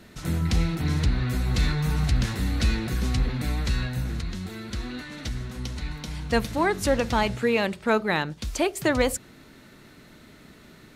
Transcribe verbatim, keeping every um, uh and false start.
The Ford Certified Pre-Owned program takes the risk